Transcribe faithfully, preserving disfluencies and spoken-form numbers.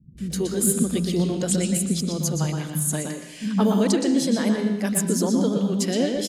Touristenregion und das längst nicht nur zur Weihnachtszeit. Aber heute bin ich in einem ganz besonderen Hotel.